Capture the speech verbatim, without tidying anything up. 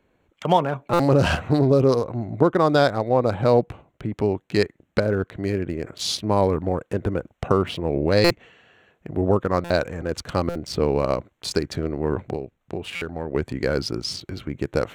Come on now. I'm gonna I'm a little I'm working on that. I wanna help people get better community in a smaller, more intimate, personal way, and we're working on that, and it's coming, so, uh, stay tuned. We're we'll we'll share more with you guys as as we get that